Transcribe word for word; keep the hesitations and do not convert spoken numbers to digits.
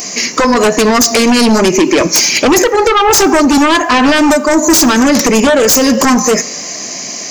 como decimos en el municipio. En este punto vamos a continuar hablando con José Manuel Triguero, es el concejal